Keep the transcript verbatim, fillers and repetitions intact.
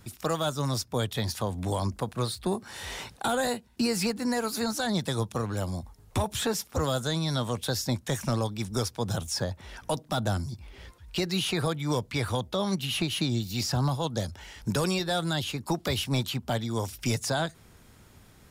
Wprowadzono społeczeństwo w błąd po prostu, ale jest jedyne rozwiązanie tego problemu. Poprzez wprowadzenie nowoczesnych technologii w gospodarce odpadami. Kiedyś się chodziło piechotą, dzisiaj się jeździ samochodem. Do niedawna się kupę śmieci paliło w piecach.